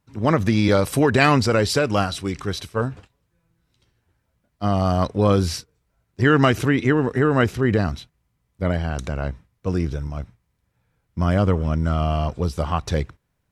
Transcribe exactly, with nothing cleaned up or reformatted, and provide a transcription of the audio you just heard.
one of the uh, four downs that I said last week, Christopher, uh, was here are my three here are, here are my three downs that I had that I believed in. My my other one uh, was the hot take.